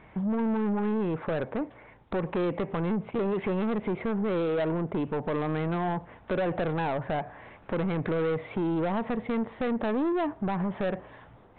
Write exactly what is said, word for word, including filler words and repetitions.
muy, muy, muy fuerte, porque te ponen cien, cien ejercicios de algún tipo, por lo menos, pero alternados. O sea, por ejemplo, de si vas a hacer cien sentadillas, vas a hacer